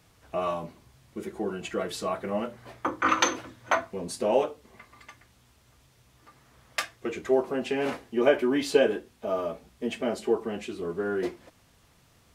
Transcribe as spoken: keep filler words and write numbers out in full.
um, with a quarter inch drive socket on it. We'll install it. Put your torque wrench in. You'll have to reset it. Uh, inch pounds torque wrenches are very